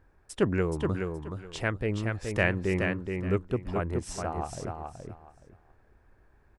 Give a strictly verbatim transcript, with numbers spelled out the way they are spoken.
Mister Bloom, Mister Bloom, champing, champing standing, standing, looked upon his side.